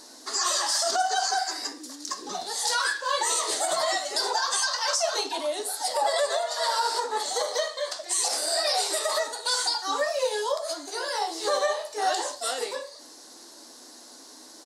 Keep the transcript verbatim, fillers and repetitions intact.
That's not funny. I should think it is. How are you? I'm good. Good. That's funny.